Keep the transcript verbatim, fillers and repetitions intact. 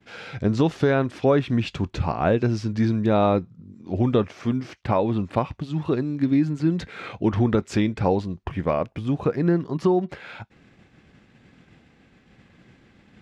Insofern freue ich mich total, dass es in diesem Jahr hundertfünftausend FachbesucherInnen gewesen sind und hundertzehntausend PrivatbesucherInnen und so.